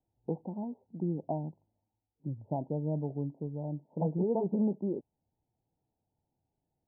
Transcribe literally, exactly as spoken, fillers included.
Österreich? Die, äh, die scheint ja sehr berühmt zu sein. Vielleicht also die, die mit die